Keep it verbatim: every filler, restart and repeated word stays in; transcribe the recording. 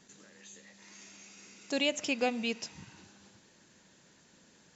турецкий гамбит